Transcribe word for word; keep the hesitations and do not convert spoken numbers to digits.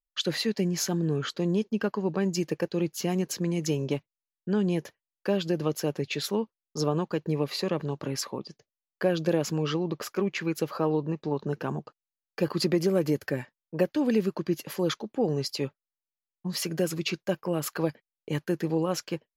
что все это не со мной, что нет никакого бандита, который тянет с меня деньги. Но нет, каждое двадцатое число звонок от него все равно происходит. Каждый раз мой желудок скручивается в холодный плотный комок. «Как у тебя дела, детка? Готовы ли вы купить флешку полностью?» Он всегда звучит так ласково, и от этой его ласки